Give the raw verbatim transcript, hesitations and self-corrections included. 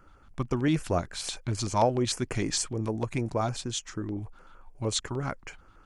But the reflex, as is always the case when the looking glass is true, was correct.